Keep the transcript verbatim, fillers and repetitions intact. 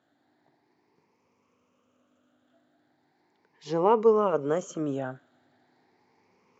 Жила была одна семья.